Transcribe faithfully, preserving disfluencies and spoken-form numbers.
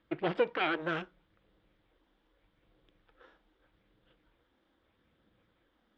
ราชการนะ